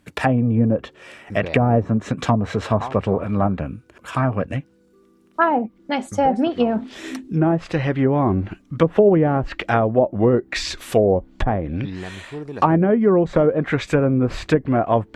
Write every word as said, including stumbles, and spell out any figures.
pain unit at yeah. Guy's and St Thomas's Hospital in London. Hi, Whitney. Hi, nice to meet you. Nice to have you on. Before we ask uh, what works for pain, I know you're also interested in the stigma of